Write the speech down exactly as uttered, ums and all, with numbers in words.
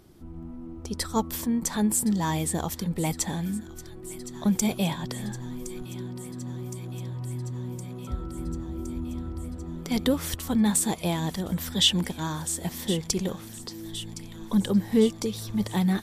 Die Tropfen tanzen leise auf den Blättern und der Erde. Der Duft von nasser Erde und frischem Gras erfüllt die Luft und umhüllt dich mit einer